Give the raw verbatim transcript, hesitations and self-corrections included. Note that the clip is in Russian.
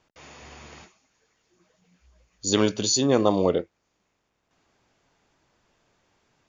землетрясение на море